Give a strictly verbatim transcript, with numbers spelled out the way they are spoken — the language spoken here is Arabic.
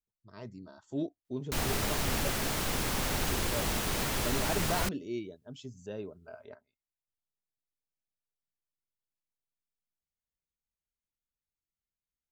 عادي ما فوق وامشي في الطريق الصح. فانا عارف بقى اعمل ايه، يعني امشي ازاي ولا يعني.